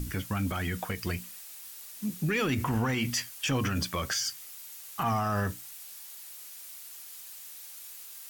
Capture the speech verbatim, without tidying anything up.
just run by you quickly. Really great children's books are